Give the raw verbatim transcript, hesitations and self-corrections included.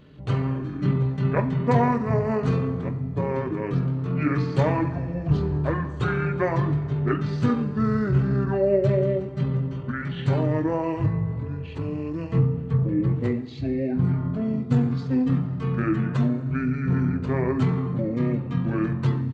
Campanas, campanas, y esa luz al final del sendero brillará, brillará como un sol, como un sol que ilumina el mundo entero.